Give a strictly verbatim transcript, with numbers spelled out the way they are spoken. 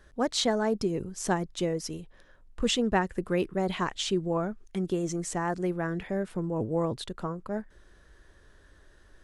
"What shall I do?" sighed Josie, pushing back the great red hat she wore and gazing sadly round her for more worlds to conquer.